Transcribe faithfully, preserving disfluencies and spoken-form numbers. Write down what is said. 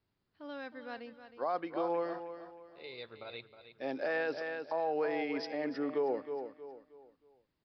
Hello, everybody. Robbie Gore. Hey, everybody. And as, as always, Andrew Gore.